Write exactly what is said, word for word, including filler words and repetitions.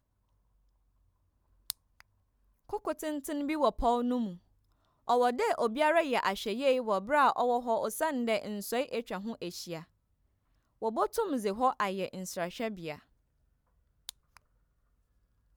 Koko tenten bi wɔ pɔw no mu. Ɔwɔ dɛ obiara yɛ ahwɛyie wɔ bere a ɔwɔ hɔ osiane dɛ nsɔe atwa ho ahyia. Wɔbɛtum dze hɔ ayɛ nsrahwɛbea.